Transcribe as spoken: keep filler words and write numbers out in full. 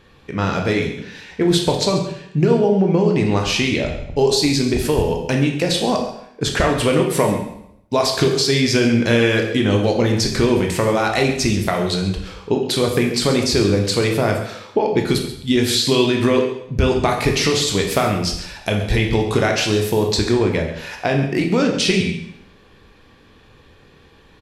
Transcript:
It might have been. It was spot on. No one were moaning last year or season before, and you guess what? As crowds went up from last cut season, uh, you know, what went into COVID, from about eighteen thousand up to I think twenty-two, then twenty-five. What? Because you've slowly brought, built back a trust with fans, and people could actually afford to go again. And it weren't cheap.